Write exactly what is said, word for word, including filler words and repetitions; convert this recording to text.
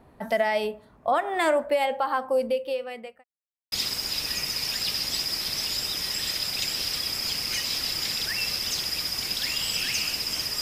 Materai onna රුපියල් පහකුයි දෙකේවයි දෙකයි.